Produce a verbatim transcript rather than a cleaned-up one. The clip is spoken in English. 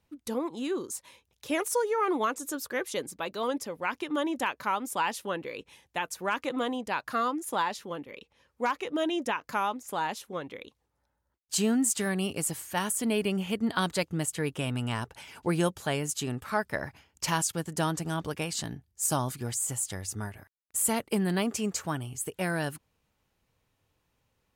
don't use. Cancel your unwanted subscriptions by going to rocketmoney.com slash Wondery. That's rocketmoney.com slash Wondery. rocketmoney.com slash Wondery. June's Journey is a fascinating hidden object mystery gaming app where you'll play as June Parker, tasked with a daunting obligation: solve your sister's murder. Set in the nineteen twenties, the era of